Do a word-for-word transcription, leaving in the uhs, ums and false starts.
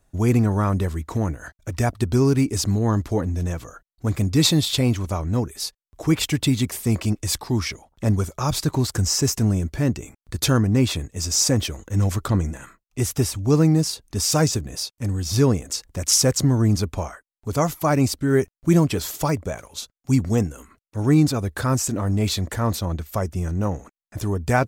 waiting around every corner, adaptability is more important than ever. When conditions change without notice, quick strategic thinking is crucial. And with obstacles consistently impending, determination is essential in overcoming them. It's this willingness, decisiveness, and resilience that sets Marines apart. With our fighting spirit, we don't just fight battles, we win them. Marines are the constant our nation counts on to fight the unknown. And through adaptable